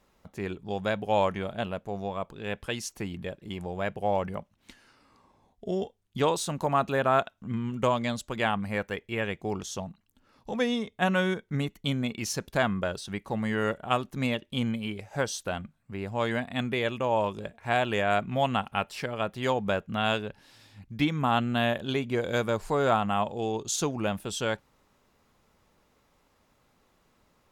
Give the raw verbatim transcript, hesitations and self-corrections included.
till vår webbradio eller på våra repristider i vår webbradio. Och jag som kommer att leda dagens program heter Erik Olsson. Och vi är nu mitt inne i september, så vi kommer ju allt mer in i hösten. Vi har ju en del dagar härliga månader att köra till jobbet när dimman ligger över sjöarna och solen försöker